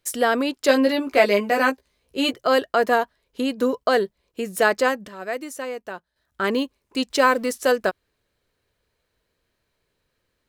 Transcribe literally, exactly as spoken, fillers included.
इस्लामी चंद्रीम कॅलेंडरांत ईद अल अधा ही धु अल हिज्जाच्या धाव्या दिसा येता आनी ती चार दीस चलता.